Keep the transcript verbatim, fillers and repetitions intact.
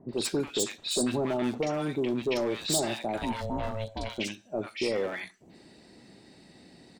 descriptive than when I'm trying to enjoy a snack I can smell often of sharing.